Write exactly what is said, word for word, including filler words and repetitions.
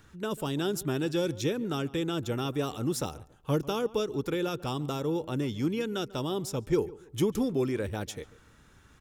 ના finance manager જેમ નાલ્ટેના જણાવ્યા અનુસાર, હડતાળ પર ઉતરેલા કામદારો અને યુનિયનના તમામ સભ્યો જૂઠું બોલી રહ્યા છે.